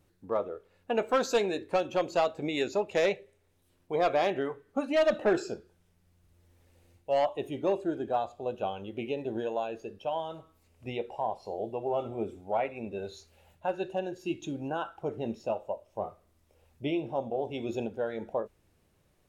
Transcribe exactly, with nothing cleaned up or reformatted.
brother. And the first thing that jumps out to me is, okay, we have Andrew. Who's the other person? Well, if you go through the Gospel of John, you begin to realize that John, the apostle, the one who is writing this, has a tendency to not put himself up front. Being humble, he was in a very important